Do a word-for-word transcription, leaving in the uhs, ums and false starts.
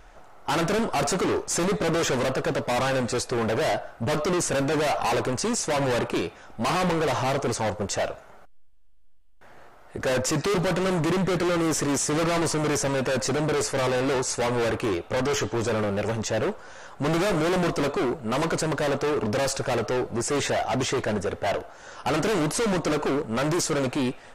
అనంతరం అర్చకులు శని ప్రదోష వ్రతకథ పారాయణం చేస్తూ ఉండగా భక్తులు శ్రద్ధగా ఆలకించి స్వామివారికి మహామంగళ హారతులు సమర్పించారు. ఇక చిత్తూరు పట్టణం గిరింపేటలోని శ్రీ శివగామ సుందరి సమేత చిదంబరేశ్వరాలయంలో స్వామివారికి ప్రదోష పూజలను నిర్వహించారు. ముందుగా మూలమూర్తులకు నమక చమకాలతో రుద్రాష్టకాలతో విశేష అభిషేకాన్ని జరిపారు. అనంతరం ఉత్సవమూర్తులకు నందీశ్వరునికి